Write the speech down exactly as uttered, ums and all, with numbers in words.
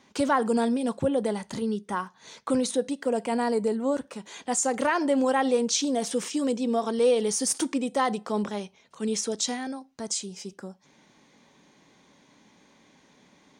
che valgono almeno quello della Trinità, con il suo piccolo canale dell'Ourcq, la sua grande muraglia in Cina, il suo fiume di Morlaix, le sue stupidità di Cambrai, con il suo oceano Pacifico.